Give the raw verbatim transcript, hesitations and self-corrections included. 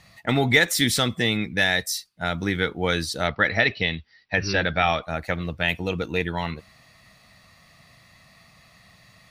And we'll get to something that uh, I believe it was uh, Brett Hedican had mm-hmm. said about uh, Kevin Labanc a little bit later on.